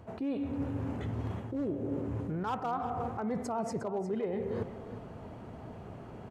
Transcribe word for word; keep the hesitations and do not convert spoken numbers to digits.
कि ऊ नाता अमित शाह से कब मिले